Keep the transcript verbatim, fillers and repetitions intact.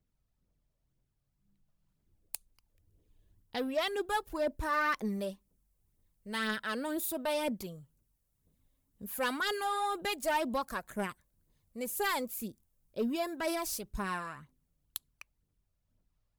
Awia no bɛpue paa nnɛ, na ano nso bɛyɛ den. Mframa no bɛgyae bɔ kakra, ne saa nti, ewiem bɛyɛ hye paa.